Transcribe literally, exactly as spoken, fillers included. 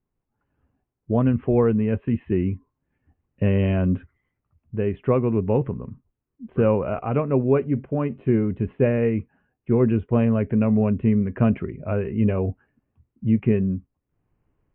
one and four in the S E C, and they struggled with both of them. So uh, I don't know what you point to to say Georgia's playing like the number one team in the country. Uh, you know, you can